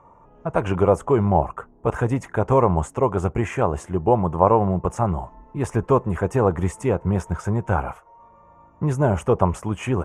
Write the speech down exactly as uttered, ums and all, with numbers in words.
а также городской морг, подходить к которому строго запрещалось любому дворовому пацану, если тот не хотел огрести от местных санитаров. Не знаю, что там случилось.